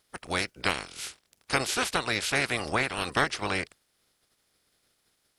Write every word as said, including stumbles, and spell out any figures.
weight does. Consistently saving weight on virtually